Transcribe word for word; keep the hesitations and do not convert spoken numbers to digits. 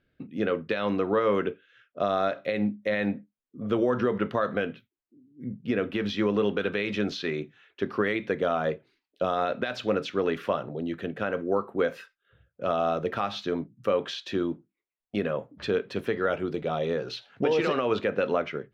you know, down the road. Uh, and and the wardrobe department, you know, gives you a little bit of agency to create the guy. Uh, that's when it's really fun, when you can kind of work with uh, the costume folks to, you know, to to figure out who the guy is. But well, you don't it, always get that luxury.